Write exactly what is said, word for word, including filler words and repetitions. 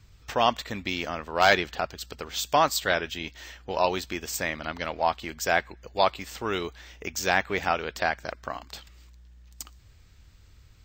prompt can be on a variety of topics, but the response strategy will always be the same, and I'm going to walk you exactly walk you through exactly how to attack that prompt.